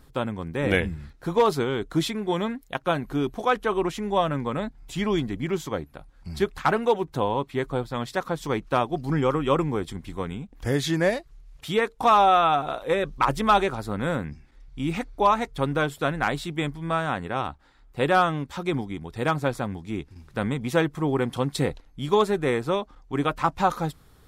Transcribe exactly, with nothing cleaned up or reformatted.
다는 건데 네. 그것을 그 신고는 약간 그 포괄적으로 신고하는 거는 뒤로 이제 미룰 수가 있다. 음. 즉 다른 거부터 비핵화 협상을 시작할 수가 있다고 문을 열, 열은 거예요. 지금 비건이. 대신에 비핵화의 마지막에 가서는 이 핵과 핵 전달 수단인 아이씨비엠뿐만 아니라 대량 파괴 무기, 뭐 대량 살상 무기, 음. 그다음에 미사일 프로그램 전체 이것에 대해서 우리가 다 파악할